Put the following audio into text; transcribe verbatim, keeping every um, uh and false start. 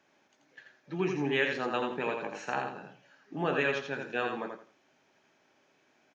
Duas mulheres andando pela calçada, uma delas carregando uma